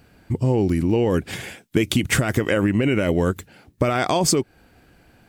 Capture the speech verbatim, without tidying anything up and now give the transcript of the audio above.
Holy Lord. They keep track of every minute I work, but I also